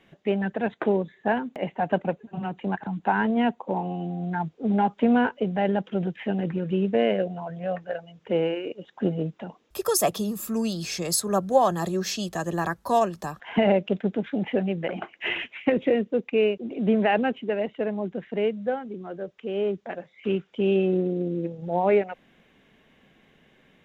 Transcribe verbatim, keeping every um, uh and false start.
appena trascorsa è stata proprio un'ottima campagna con una, un'ottima e bella produzione di olive e un olio veramente squisito. Che cos'è che influisce sulla buona riuscita della raccolta? Eh, che tutto funzioni bene, nel senso che d'inverno ci deve essere molto freddo, di modo che i parassiti muoiono.